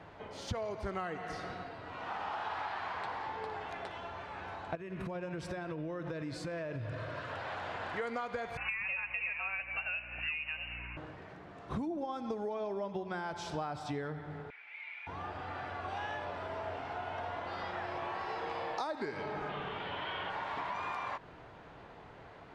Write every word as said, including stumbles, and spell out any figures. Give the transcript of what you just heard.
show tonight. I didn't quite understand a word that he said. You're not that. Who won the Royal Rumble match last year? I did.